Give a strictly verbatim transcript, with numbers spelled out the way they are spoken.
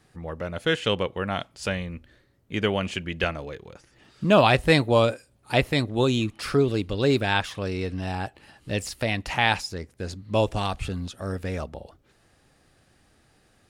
more beneficial, but we're not saying either one should be done away with. No, I think well, I think we truly believe, Ashley, in that that's fantastic. This both options are available.